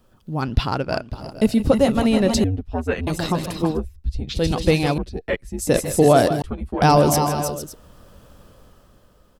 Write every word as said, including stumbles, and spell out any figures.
one part of it. If you put that money in a term deposit and you're comfortable with potentially not being able to access it for twenty-four hours,